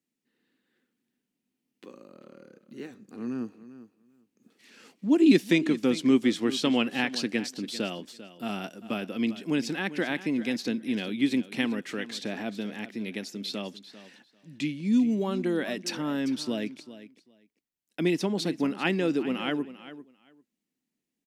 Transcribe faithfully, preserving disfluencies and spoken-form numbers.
But yeah, I don't know. I don't know. What do you think of those movies where someone acts against themselves? Uh, by the, I mean, when it's an actor acting against, an, you know, using camera tricks to have them acting against themselves, do you wonder at times, like, I mean, it's almost like when I know that when I. Re-